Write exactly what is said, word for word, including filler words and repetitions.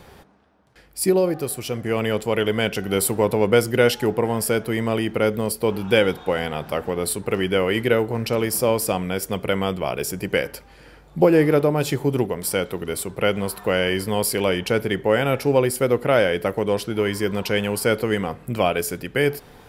Silovito su šampioni otvorili meč gde su gotovo bez greške u prvom setu imali i prednost od devet poena, tako da su prvi deo igre okončali sa osamnaest naprema dvadeset pet. Bolja igra domaćih u drugom setu gde su prednost koja je iznosila i četiri poena čuvali sve do kraja i tako došli do izjednačenja u setovima dvadeset pet